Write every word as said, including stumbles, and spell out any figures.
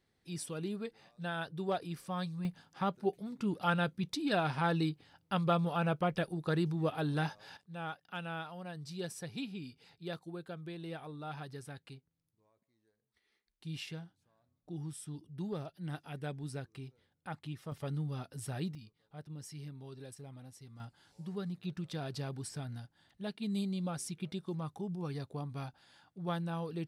iswaliwe na dua ifanywe. Hapo mtu anapitia hali ambamo anapata ukaribu wa Allah na anaona njia sahihi ya kuweka mbele ya Allah haja zake. Kisha kuhusu dua na adabu zake akifafanua zaidi, hata Masihi Maud alayhi salam anasema dua ni kitu cha ajabu sana, lakini ni masikitiko makubwa ya kwamba wanaoleta